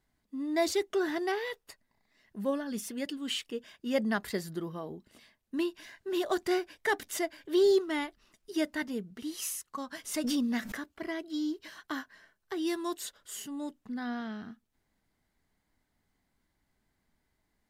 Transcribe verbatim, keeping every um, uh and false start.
Neřekl hned, volali světlušky jedna přes druhou. My, my o té kapce víme, je tady blízko, sedí na kapradí a, a je moc smutná.